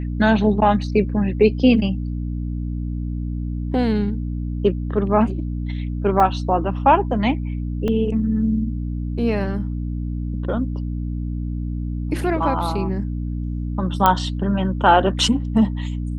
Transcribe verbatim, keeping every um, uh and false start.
nós levámos tipo uns biquíni, Hum, tipo por baixo, por baixo lá da farda, né? E hum, yeah. pronto, E foram para a lá, piscina. vamos lá experimentar a piscina.